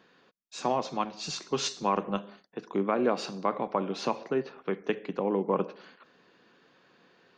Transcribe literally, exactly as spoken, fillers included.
Samas manitses Lustmarna, et kui väljas on väga palju sahtleid, võib tekkida olukord,